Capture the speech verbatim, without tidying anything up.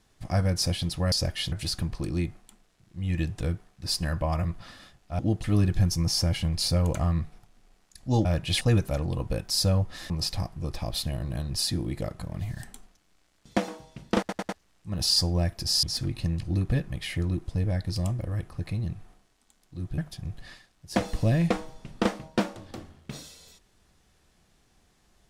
I've had sessions where a section I've just completely muted the, the snare bottom. Uh, well, it really depends on the session. So um, we'll uh, just play with that a little bit. So on this top, the top snare and, and see what we got going here. I'm going to select a, so we can loop it. Make sure loop playback is on by right clicking and loop it. And let's hit play.